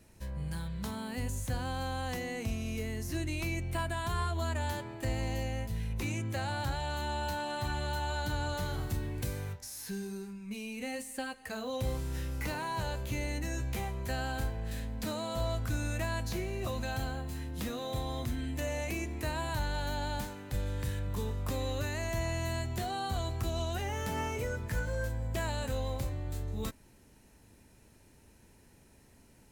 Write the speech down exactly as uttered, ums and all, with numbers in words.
名前さえ言えずにただ笑っていた。すみれ坂を駆け抜けた遠くラジオが呼んでいた。ここへどこへ行くんだろう。